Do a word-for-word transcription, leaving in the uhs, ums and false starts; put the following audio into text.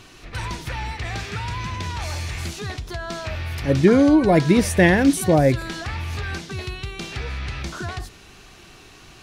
I do like these stands, like